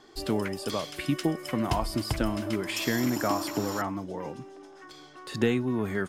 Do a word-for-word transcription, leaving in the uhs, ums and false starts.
stories about people from the Austin Stone who are sharing the gospel around the world. Today we will hear